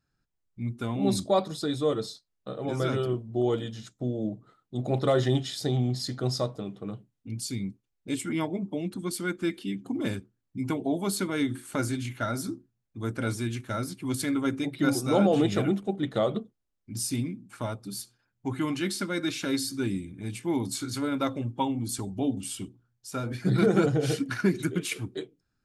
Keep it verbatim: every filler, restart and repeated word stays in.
Então, Umas quatro, seis horas. É uma média exato. boa ali de, tipo, encontrar gente sem se cansar tanto, né? Sim. E, tipo, em algum ponto você vai ter que comer. Então, ou você vai fazer de casa, vai trazer de casa, que você ainda vai ter O que que gastar normalmente é dinheiro. muito complicado. Sim, fatos. Porque onde é que você vai deixar isso daí? É tipo, você vai andar com pão no seu bolso, sabe? Então, tipo.